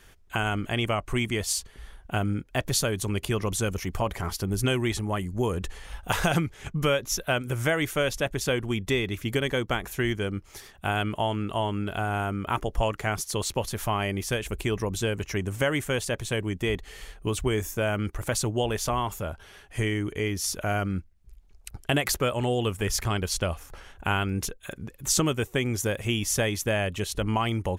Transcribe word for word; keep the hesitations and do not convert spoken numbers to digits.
um, any of our previous Um, episodes on the Kielder Observatory podcast, and there's no reason why you would. Um, but um, the very first episode we did, if you're going to go back through them um, on on um, Apple Podcasts or Spotify and you search for Kielder Observatory, the very first episode we did was with um, Professor Wallace Arthur, who is Um, an expert on all of this kind of stuff, and some of the things that he says there just are mind-boggling.